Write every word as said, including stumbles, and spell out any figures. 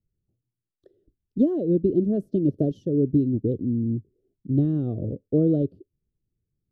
Yeah, it would be interesting if that show were being written now, or like